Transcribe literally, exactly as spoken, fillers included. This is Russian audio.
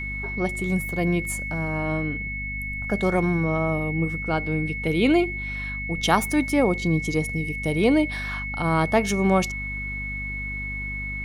«Властелин страниц», в котором мы выкладываем викторины. Участвуйте, очень интересные викторины. Также вы можете